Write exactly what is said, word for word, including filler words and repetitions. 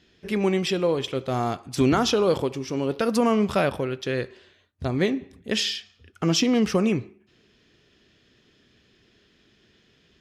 כימונים שלו, יש לו את התזונה שלו, יכול להיות שהוא שומר יותר תזונה ממך, יכול להיות ש... אתה מבין? יש אנשים הם שונים.